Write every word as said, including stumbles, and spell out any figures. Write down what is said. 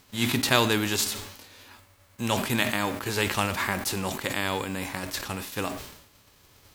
you could tell they were just knocking it out because they kind of had to knock it out and they had to kind of fill up